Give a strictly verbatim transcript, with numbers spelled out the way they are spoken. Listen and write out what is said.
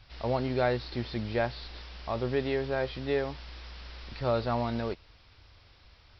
I want you guys to suggest other videos that I should do, because I want to know what